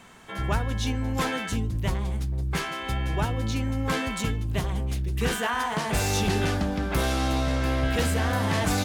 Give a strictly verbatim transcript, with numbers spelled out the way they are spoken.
Why would you wanna do that? Why would you wanna do that? Because I asked you. Because I asked you.